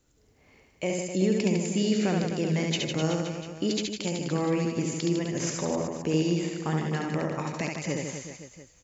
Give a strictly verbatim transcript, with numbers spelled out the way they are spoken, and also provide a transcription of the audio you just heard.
As you can see from the image above, each category is given a score based on a number of factors.